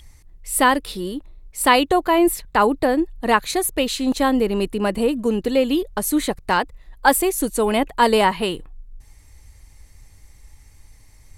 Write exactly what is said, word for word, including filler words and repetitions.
सारखी cytokines Touton राक्षस पेशींच्या निर्मितीमध्ये गुंतलेली असू शकतात असे सुचवण्यात आले आहे.